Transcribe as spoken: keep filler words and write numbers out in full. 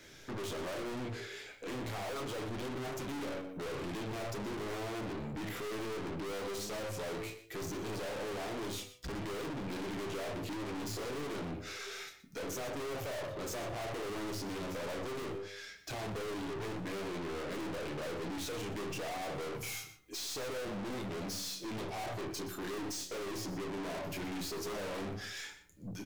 percent right. I mean, in college, like, we didn't have to do that. But you didn't have to move around and be creative and do all this stuff, like, because his O-line was pretty good, and they did a good job of keeping him insulated, and that's not the N F L. That's not popular awareness in the N F L. Like, look at Tom Brady or Peyton Manning or anybody, right? They do such a good job of subtle movements in the pocket to create space and give them opportunities to throw. And